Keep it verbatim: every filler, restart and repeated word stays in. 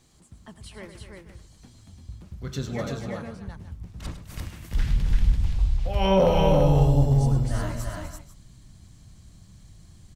Of truth. Which is what? Which is what? Oh, nice.